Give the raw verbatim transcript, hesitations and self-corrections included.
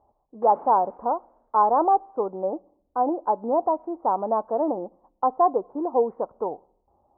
याचा अर्थ आरामात सोडणे आणि अज्ञाताशी सामना करणे असा देखील होऊ शकतो.